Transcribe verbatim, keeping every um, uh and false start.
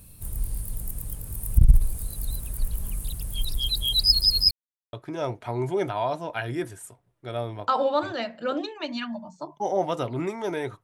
아, 그냥 방송에 나와서 알게 됐어. 그러니까 나는 막, 아, 어, 맞네. 런닝맨 이런 거 봤어? 어, 어, 맞아. 런닝맨에